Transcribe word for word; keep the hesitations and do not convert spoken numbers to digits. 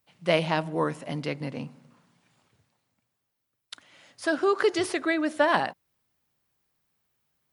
They have worth and dignity. So who could disagree with that?